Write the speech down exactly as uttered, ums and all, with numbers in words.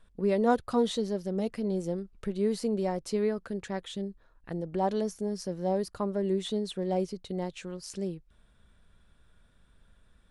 We are not conscious of the mechanism producing the arterial contraction and the bloodlessness of those convolutions related to natural sleep.